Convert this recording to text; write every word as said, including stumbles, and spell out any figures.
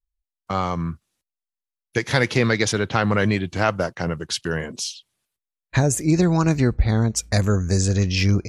um, that kind of came, I guess, at a time when I needed to have that kind of experience. Has either one of your parents ever visited you